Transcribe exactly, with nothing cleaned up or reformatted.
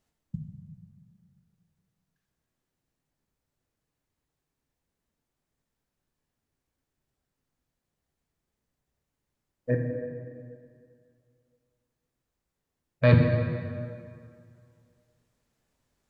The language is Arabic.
حلو. حلو.